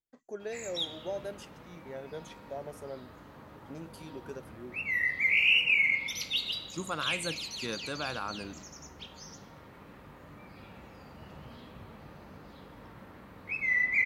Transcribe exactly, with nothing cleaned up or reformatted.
الكلية وبقعد امشي كتير، يعني بمشي بتاع مثلا اتنين كيلو كده في اليوم. شوف انا عايزك تبعد عن ال...